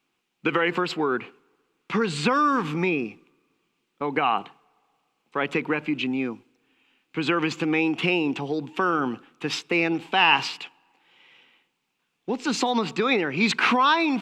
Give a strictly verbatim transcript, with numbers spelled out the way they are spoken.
The very first word, preserve me, O God, for I take refuge in you. Preserve is to maintain, to hold firm, to stand fast. What's the psalmist doing there? He's crying